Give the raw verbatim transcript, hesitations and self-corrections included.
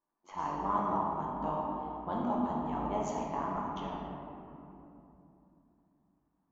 柴灣樂民道，搵個朋友一齊打麻將